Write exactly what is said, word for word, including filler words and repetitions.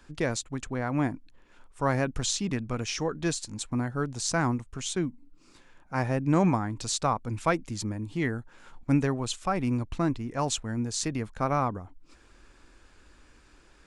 guessed which way I went, for I had proceeded but a short distance when I heard the sound of pursuit. I had no mind to stop and fight these men here, when there was fighting aplenty elsewhere in the city of Carabra.